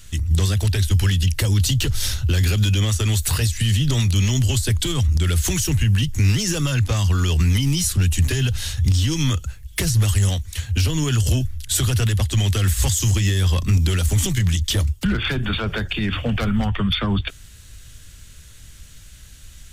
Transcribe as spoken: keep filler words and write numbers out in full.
Dans un contexte politique chaotique, la grève de demain s'annonce très suivie dans de nombreux secteurs de la fonction publique, mise à mal par leur ministre de tutelle, Guillaume Kasbarian. Jean-Noël Roux, secrétaire départemental force ouvrière de la fonction publique. Le fait de s'attaquer frontalement comme ça au